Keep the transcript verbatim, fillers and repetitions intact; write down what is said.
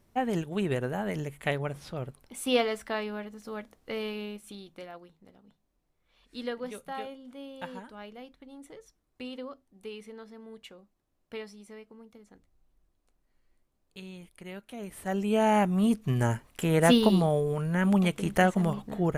Era del Wii, ¿verdad? Del Skyward Sword. Sí, el Skyward Sword. Eh, sí, de la Wii, de la Wii. Y luego yo, está yo... el de Ajá. Twilight Princess, pero de ese no sé mucho. Pero sí se ve como interesante. Eh, creo que ahí salía Midna, que era sí, como una muñequita como Midna. Oscura.